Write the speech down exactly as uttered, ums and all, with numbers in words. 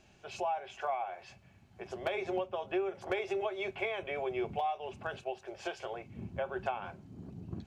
the slightest tries. It's amazing what they'll do, and it's amazing what you can do when you apply those principles consistently every time.